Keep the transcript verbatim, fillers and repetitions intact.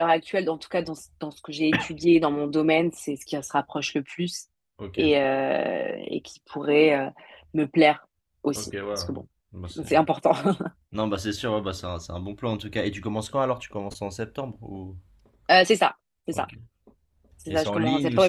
l'heure actuelle, en tout cas dans, dans ce que j'ai étudié dans mon domaine, c'est ce qui se rapproche le plus Ok, et, euh, et qui pourrait euh, me plaire ok, aussi. ouais. Parce que bon, Bah, c'est c'est... important. Non, bah c'est sûr, ouais, bah, c'est un, c'est un bon plan en tout cas. Et tu commences quand alors? Tu commences en septembre ou... Euh, c'est ça, c'est ça. Ok. C'est Et ça, c'est je en commence en ligne ou septembre.